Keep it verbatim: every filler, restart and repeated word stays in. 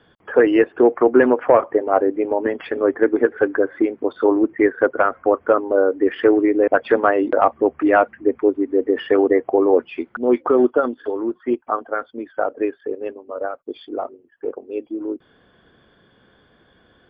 că este o problemă foarte mare din moment ce noi trebuie să găsim o soluție să transportăm deșeurile la cel mai apropiat depozit de deșeuri ecologic. Noi căutăm soluții, am transmis adrese nenumărate și la Ministerul Mediului.